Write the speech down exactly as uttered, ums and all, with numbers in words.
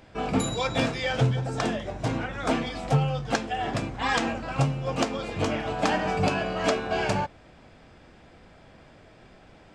What did the elephant say? I don't know. When he swallowed the cat, and the mountain woman was a cat. That is my life back.